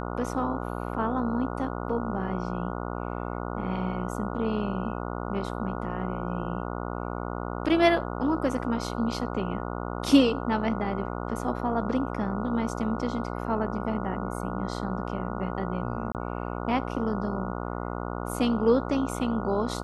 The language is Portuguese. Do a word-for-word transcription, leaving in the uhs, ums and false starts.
O pessoal fala muita bobagem. É, eu sempre vejo comentários de... Primeiro, uma coisa que mais me chateia, que, na verdade, o pessoal fala brincando, mas tem muita gente que fala de verdade, assim, achando que é verdadeiro. É aquilo do sem glúten, sem gosto,